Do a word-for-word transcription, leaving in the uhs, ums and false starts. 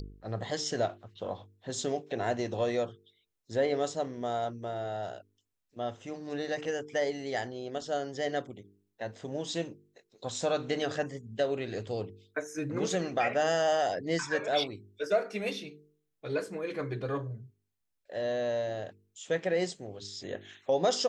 انا بحس لا بصراحه، بحس ممكن عادي يتغير. زي مثلا ما ما ما في يوم وليله كده تلاقي اللي يعني مثلا زي نابولي كانت في موسم كسرت الدنيا وخدت الدوري الايطالي. بس الموسم الموسم اللي الثاني بعدها نزلت مشي، قوي. بازارتي مشي، ولا اسمه ايه اللي كان بيدربهم؟ آه مش فاكر اسمه بس يعني هو مشى